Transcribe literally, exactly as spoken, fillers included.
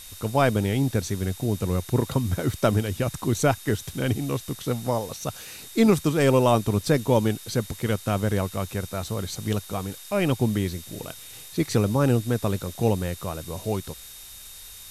Vaikka vaimen ja intensiivinen kuuntelu ja purkan mäystäminen jatkui sähköistyneen innostuksen vallassa. Innostus ei ole laantunut sen koomin, Seppo kirjoittaa, veri alkaa kiertää soidissa vilkkaammin aina kun biisin kuulee. Siksi olen maininnut Metallican kolme ekaa levyä hoito